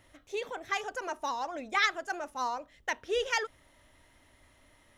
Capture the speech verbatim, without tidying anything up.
ที่คนไข้เขาจะมาฟ้องหรือญาติเขาจะมาฟ้องแต่พี่แค่